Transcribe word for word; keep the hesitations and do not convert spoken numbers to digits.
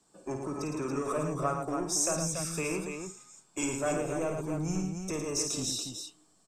aux côtés de Lorraine Bracco, Samy Frey et Valeria Bruni-Tedeschi.